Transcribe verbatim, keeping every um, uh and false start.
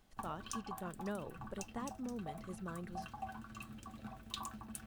thought he did not know, but at that moment his mind was